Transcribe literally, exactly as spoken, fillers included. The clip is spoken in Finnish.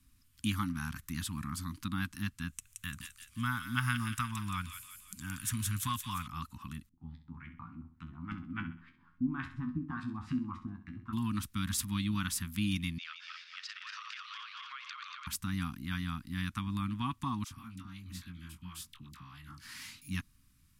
ihan väärä tie suoraan sanottuna. Et, et, et, et, mä, mähän on tavallaan äh, semmoisen vapaan alkoholikulttuurin kannattaja. Mä, mä, mun mielestä sen pitäisi olla semmoista, että, että lounaspöydässä voi juoda sen viinin ja Ja, ja, ja, ja, ja tavallaan vapaus antaa ihmisille myös vastuuta aina. Ja